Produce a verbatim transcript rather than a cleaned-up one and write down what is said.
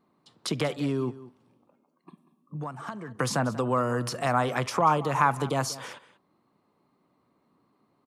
to get you one hundred percent of the words, and I, I try to have the guests